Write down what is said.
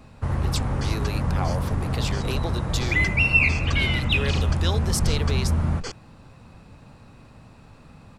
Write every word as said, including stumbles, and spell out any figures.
It's really powerful because you're able to do, you're able to build this database